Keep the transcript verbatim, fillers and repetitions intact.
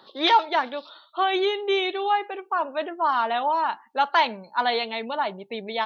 เยี่ยม อยากดู เฮ้ย ยินดีด้วย เป็นฝั่งเป็นฝาแล้วอะ แล้วแต่งอะไรยังไง เมื่อไหร่ มีธีมหรือยัง?